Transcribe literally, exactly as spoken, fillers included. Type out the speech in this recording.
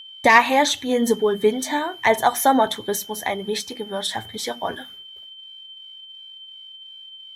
Daher spielen sowohl Winter- als auch Sommertourismus eine wichtige wirtschaftliche Rolle.